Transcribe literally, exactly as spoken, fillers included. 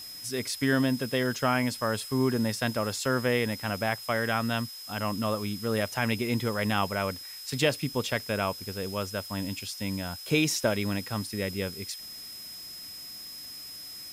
experiment that they were trying as far as food, and they sent out a survey and it kind of backfired on them. I don't know that we really have time to get into it right now, but I would suggest people check that out because it was definitely an interesting uh, case study when it comes to the idea of experience.